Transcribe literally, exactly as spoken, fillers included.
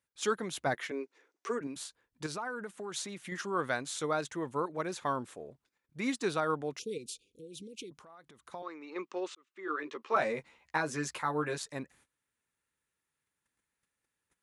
circumspection, prudence, desire to foresee future events so as to avert what is harmful. These desirable traits are as much a product of calling the impulse of fear into play as is cowardice and